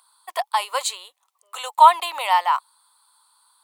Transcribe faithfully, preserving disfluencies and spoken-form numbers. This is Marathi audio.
ऐवजी ग्लुकॉन डी मिळाला.